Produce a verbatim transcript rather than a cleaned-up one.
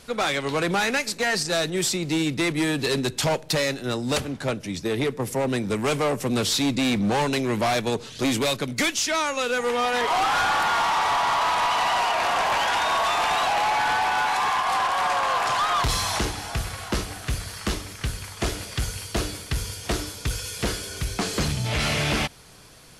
Welcome back, everybody. My next guest, uh, new C D, debuted in the top ten in eleven countries. They're here performing The River from their C D, Morning Revival. Please welcome Good Charlotte, everybody.